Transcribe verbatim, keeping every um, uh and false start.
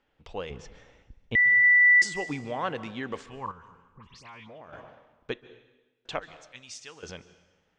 plays. And this is what we wanted the year before from Sky Moore, but targets, and he still isn't.